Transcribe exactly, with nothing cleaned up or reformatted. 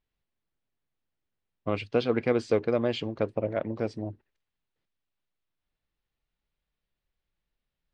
ما شفتهاش قبل كده، بس لو كده ماشي، ممكن اتفرج على... ممكن اسمعها.